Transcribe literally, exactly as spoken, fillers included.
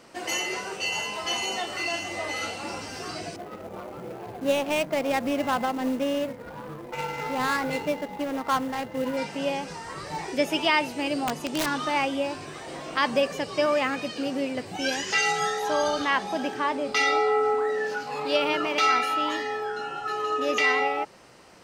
ये है करियाबीर बाबा मंदिर। यहाँ आने से सबकी मनोकामनाएं पूरी होती है। जैसे कि आज मेरी मौसी भी यहाँ पर आई है, आप देख सकते हो यहाँ कितनी भीड़ लगती है। तो मैं आपको दिखा देती हूँ। ये है मेरे मासी, ये जा रहे हैं।